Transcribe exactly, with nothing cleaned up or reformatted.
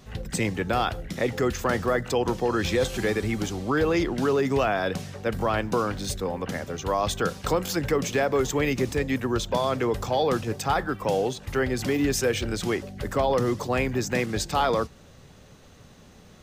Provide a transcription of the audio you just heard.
The team did not. Head coach Frank Reich told reporters yesterday that he was really, really glad that Brian Burns is still on the Panthers roster. Clemson coach Dabo Swinney continued to respond to a caller to Tiger calls during his media session this week. The caller, who claimed his name is Tyler,